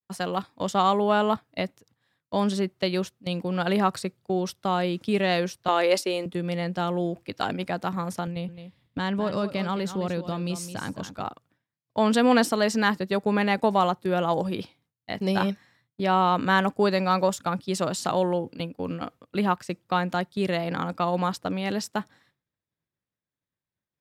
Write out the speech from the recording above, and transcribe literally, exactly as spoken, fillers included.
osa-alueella, että on se sitten just niin kuin lihaksikkuus tai kireys tai esiintyminen tai luukki tai mikä tahansa, niin, niin mä en voi, mä en voi oikein alisuoriutua missään, missään, koska on se monessa lajissa nähty, että joku menee kovalla työllä ohi. Että, niin. Ja mä en ole kuitenkaan koskaan kisoissa ollut niin kuin lihaksikkain tai kirein ainakaan omasta mielestä.